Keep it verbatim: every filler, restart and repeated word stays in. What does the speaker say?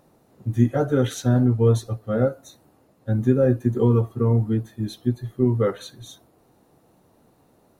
The other son was a poet, and delighted all of Rome with his beautiful verses.